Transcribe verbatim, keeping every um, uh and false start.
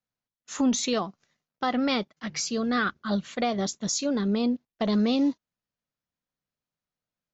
Funció: permet accionar el fre d'estacionament prement